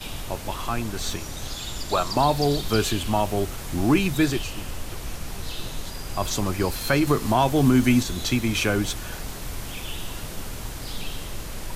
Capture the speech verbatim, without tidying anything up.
of Behind the Scenes, where Marvel versus. Marvel revisits of some of your favorite Marvel movies and T V shows